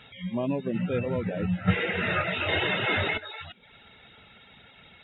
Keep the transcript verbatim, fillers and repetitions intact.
Come on over and say hello, guys.